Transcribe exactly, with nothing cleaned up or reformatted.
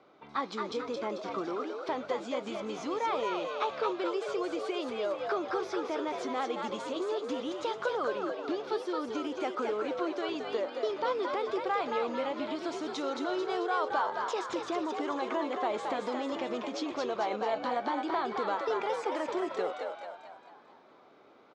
Aggiungete tanti colori, fantasia a dismisura e ecco un bellissimo disegno! Concorso internazionale di disegni Diritti a Colori. Info su diritti a colori punto it. In palio tanti premi e un meraviglioso soggiorno in Europa. Ti aspettiamo per una grande festa domenica venticinque novembre a Palaban di Mantova. Ingresso gratuito.